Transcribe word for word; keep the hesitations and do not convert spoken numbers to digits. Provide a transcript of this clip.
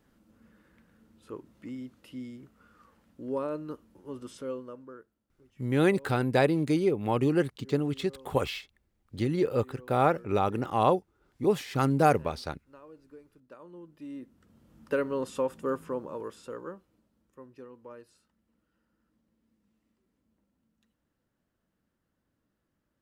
میٲنۍ خاندارِنۍ گٔیہ ماڈیولر کچن وٕچھتھ خۄش ییٚلہ یہ ٲخٕر کار لاگنہٕ آو۔ یہ اوس شاندار باسان۔